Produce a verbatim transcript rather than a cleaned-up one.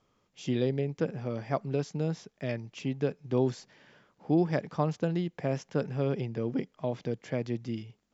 She lamented her helplessness and chided those who had constantly pestered her in the wake of the tragedy